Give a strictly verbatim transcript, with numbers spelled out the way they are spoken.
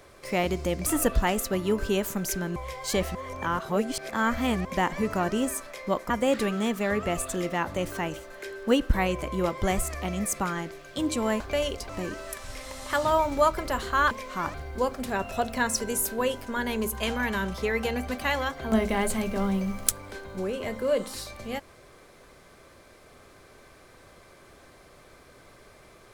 created them. This is a place where you'll hear from some chef about who God is, what God, they're doing their very best to live out their faith. We pray that you are blessed and inspired. Enjoy. Beat. Beat. Hello and welcome to Heart Heart. Welcome to our podcast for this week. My name is Emma and I'm here again with Michaela. Hello guys, how you going? We are good. Yeah.